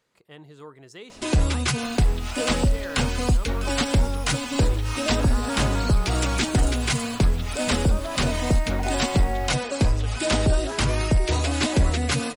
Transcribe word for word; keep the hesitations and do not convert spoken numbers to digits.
and his organization.